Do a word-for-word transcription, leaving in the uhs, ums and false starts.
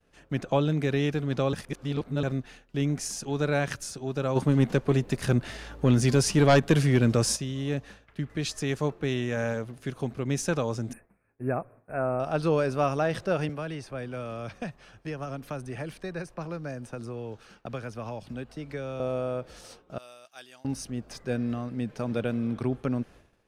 mit allen geredet, mit allen Dialogen, links oder rechts oder auch mit den Politikern. Wollen Sie das hier weiterführen, dass Sie typisch C V P äh, für Kompromisse da sind? Ja, äh, also es war leichter im Wallis, weil äh, wir waren fast die Hälfte des Parlaments. Also, aber es war auch nötig, äh, äh, Allianz mit den mit anderen Gruppen und